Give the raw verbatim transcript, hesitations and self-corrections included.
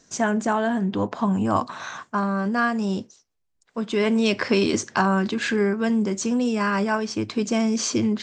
像交了很多朋友，嗯、那你，我觉得你也可以，呃，就是问你的经理呀，要一些推荐信